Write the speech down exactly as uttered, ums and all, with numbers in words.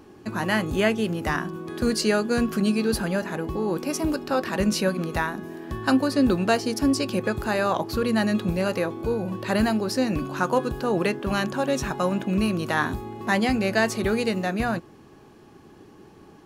관한 이야기입니다. 두 지역은 분위기도 전혀 다르고 태생부터 다른 지역입니다. 한 곳은 논밭이 천지개벽하여 억소리 나는 동네가 되었고 다른 한 곳은 과거부터 오랫동안 털을 잡아온 동네입니다. 만약 내가 재력이 된다면